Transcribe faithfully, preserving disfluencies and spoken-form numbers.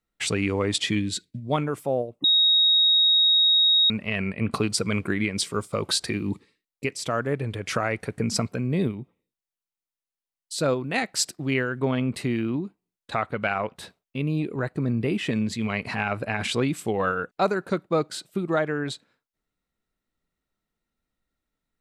Actually, you always choose wonderful and, and include some ingredients for folks to get started and to try cooking something new. So next, we are going to talk about any recommendations you might have, Ashley, for other cookbooks, food writers,